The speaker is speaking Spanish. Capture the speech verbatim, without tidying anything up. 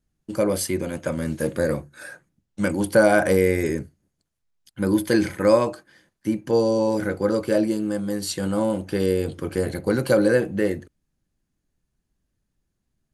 Nunca lo ha sido, honestamente, pero me gusta, eh, me gusta el rock. Tipo, recuerdo que alguien me mencionó que, porque recuerdo que hablé de, de